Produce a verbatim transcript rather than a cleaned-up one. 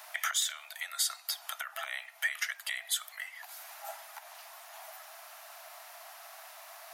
be presumed innocent, but they're playing Patriot games with me.